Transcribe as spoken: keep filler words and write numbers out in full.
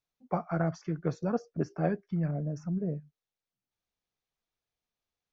Группа арабских государств представит Генеральной Ассамблее.